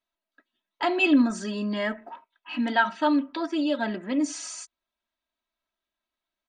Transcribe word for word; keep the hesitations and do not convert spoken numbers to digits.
Am ilmeẓyen akk, ḥemmleɣ tameṭṭut i iɣelben s ssetta.